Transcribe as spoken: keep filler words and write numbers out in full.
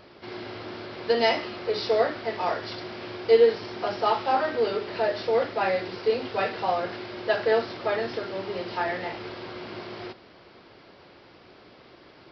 The neck is short and arched. It is a soft powder blue cut short by a distinct white collar that fails to quite encircle the entire neck.